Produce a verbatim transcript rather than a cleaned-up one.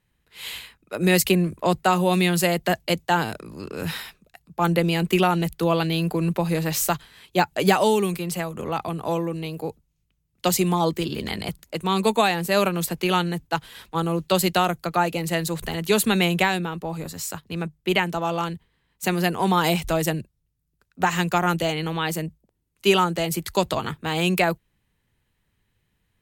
Myöskin ottaa huomioon se, että, että pandemian tilanne tuolla niin kuin pohjoisessa ja, ja Oulunkin seudulla on ollut niin kuin tosi maltillinen. Et, et mä oon koko ajan seurannut sitä tilannetta. Mä oon ollut tosi tarkka kaiken sen suhteen, että jos mä menen käymään pohjoisessa, niin mä pidän tavallaan semmoisen omaehtoisen, vähän karanteeninomaisen tilanteen sit kotona. Mä en käy